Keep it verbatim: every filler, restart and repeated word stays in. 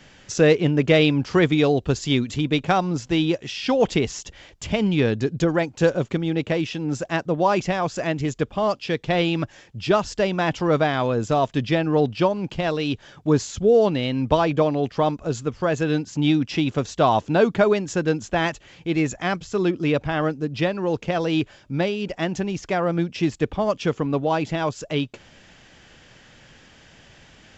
In the game Trivial Pursuit, he becomes the shortest tenured director of communications at the White House, and his departure came just a matter of hours after General John Kelly was sworn in by Donald Trump as the president's new chief of staff. No coincidence that it is absolutely apparent that General Kelly made Anthony Scaramucci's departure from the White House a